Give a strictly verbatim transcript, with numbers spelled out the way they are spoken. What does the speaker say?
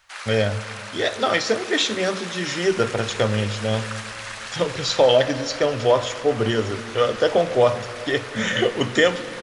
É. E é- não, isso é um investimento de vida praticamente, né? Tem um pessoal lá que diz que é um voto de pobreza. Eu até concordo, porque o tempo